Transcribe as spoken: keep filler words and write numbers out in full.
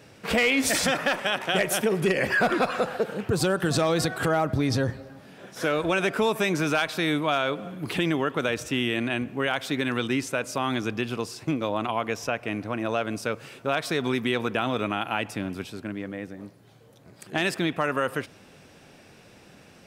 case that's still there. Berserker's always a crowd pleaser. So one of the cool things is actually uh, getting to work with Ice-T, and, and we're actually going to release that song as a digital single on August second, twenty eleven. So you'll actually, I believe, be able to download it on iTunes, which is going to be amazing. And it's going to be part of our official